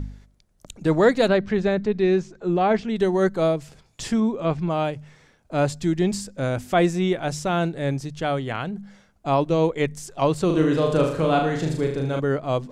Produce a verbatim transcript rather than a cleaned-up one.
The work that I presented is largely the work of two of my uh, students, uh, Faizi Hassan and Zichao Yan, although it's also the result of collaborations with a number of